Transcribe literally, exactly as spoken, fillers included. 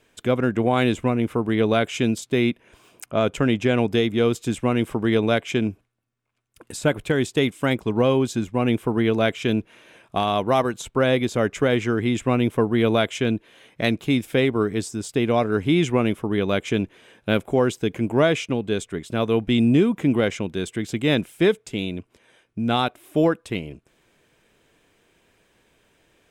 Governor DeWine is running for re-election. State uh, Attorney General Dave Yost is running for re-election. Secretary of State Frank LaRose is running for re-election. Uh, Robert Sprague is our treasurer. He's running for re-election. And Keith Faber is the state auditor. He's running for re-election. And, of course, the congressional districts. Now, there will be new congressional districts. Again, fifteen, not fourteen.